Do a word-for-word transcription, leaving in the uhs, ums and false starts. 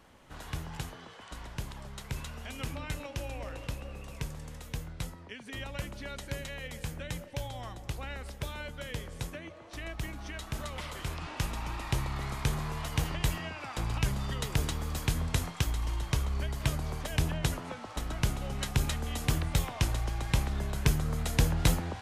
And the final award is the L H S A A State Farm Class five A State Championship Trophy. Indiana High School. Head coach Ted Davidson, principal Miss Nikki Broussard.